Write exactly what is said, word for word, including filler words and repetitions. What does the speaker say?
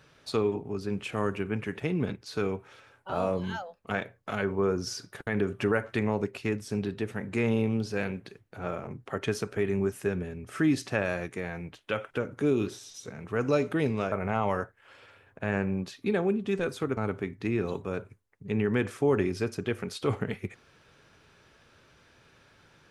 also was in charge of entertainment. So Oh, um, wow. I I was kind of directing all the kids into different games and um, participating with them in freeze tag and Duck Duck Goose and red light green light about an hour. And you know when you do that sort of not a big deal, but in your mid forties, it's a different story.